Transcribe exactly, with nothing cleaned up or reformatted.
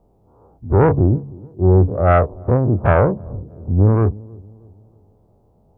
Bobby is at Sandy House, University.